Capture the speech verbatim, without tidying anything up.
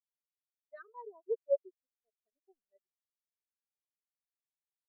రామారావు పోటీ చేసిన ఘనత ఉన్నది.